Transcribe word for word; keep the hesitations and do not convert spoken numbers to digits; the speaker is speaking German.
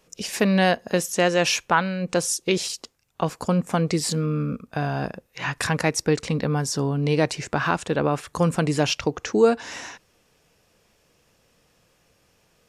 Ich finde es sehr, sehr spannend, dass ich aufgrund von diesem, äh, ja, Krankheitsbild klingt immer so negativ behaftet, aber aufgrund von dieser Struktur